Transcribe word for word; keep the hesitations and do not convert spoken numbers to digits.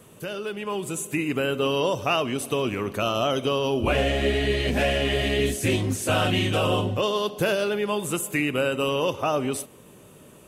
Tell me, Moses Stevedore, how you stole your cargo. Way, hey, sing, sunny, do. Oh, tell me, Moses Stevedore, how you stole